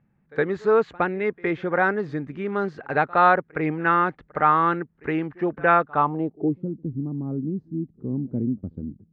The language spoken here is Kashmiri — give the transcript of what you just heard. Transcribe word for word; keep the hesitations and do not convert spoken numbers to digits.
تٔمِس ٲس پننہِ پیشورانہٕ زِندگی منٛز اداکار پریم ناتھ، پران، پریم چوپڑا، کامنی کوشل تہٕ ہیما مالنی سۭتۍ کٲم کرٕنۍ پسنٛد۔